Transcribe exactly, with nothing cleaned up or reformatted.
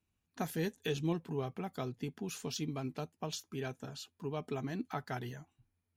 De fet, és molt probable que el tipus fos inventat pels pirates, probablement a Cària.